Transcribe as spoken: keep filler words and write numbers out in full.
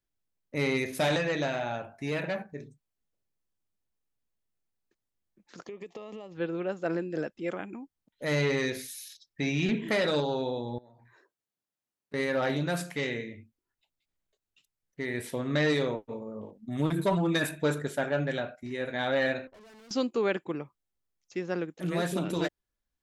Eh, sale de la tierra. del- Pues creo que todas las verduras salen de la tierra, ¿no? eh, sí, pero, pero hay unas que, que son medio muy comunes, pues, que salgan de la tierra. A ver, O sea, no es un tubérculo. Sí, es a lo que te no refieres. es No, un no. tubérculo.